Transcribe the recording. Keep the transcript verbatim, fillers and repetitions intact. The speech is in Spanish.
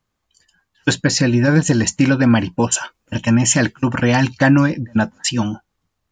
Su especialidad es el estilo de mariposa, pertenece al Club Real Canoe de Natación.